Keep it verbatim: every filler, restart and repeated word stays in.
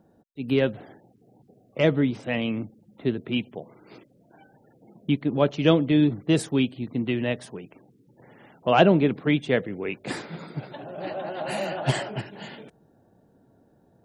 to give everything to the people. You could, what you don't do this week, you can do next week. Well, I don't get to preach every week.